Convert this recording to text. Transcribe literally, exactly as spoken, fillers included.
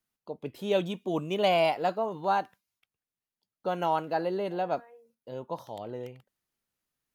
ก็ไปเที่ยวญี่ปุ่นนี่แหละแล้วก็แบบว่าก็นอนกันเล่นๆแล้วแบบเออก็ขอเลย